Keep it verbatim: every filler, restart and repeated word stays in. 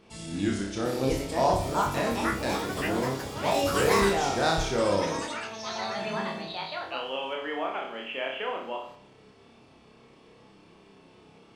Music journalist off and and Ray Shasho. Hello everyone, I'm Ray Shasho. Hello everyone, I'm Ray Shasho, and welcome.